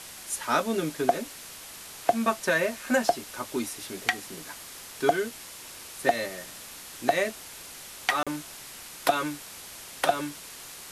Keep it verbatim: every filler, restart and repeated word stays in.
사 분 음표는 한 박자에 하나씩 갖고 있으시면 되겠습니다. 둘, 셋, 넷, 빰, 빰, 빰,